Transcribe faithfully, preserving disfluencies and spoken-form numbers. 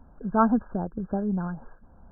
as I have said, was very nice.